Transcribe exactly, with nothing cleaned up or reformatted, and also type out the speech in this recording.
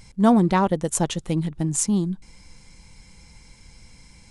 No one doubted that such a thing had been seen.